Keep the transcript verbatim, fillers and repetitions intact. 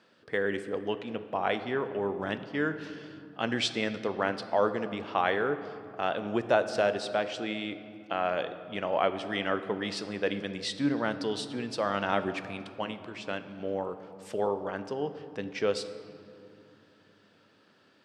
Period. If you're looking to buy here or rent here, understand that the rents are going to be higher. Uh, and with that said, especially, uh, you know, I was reading an article recently that even these student rentals, students are on average paying twenty percent more for a rental than just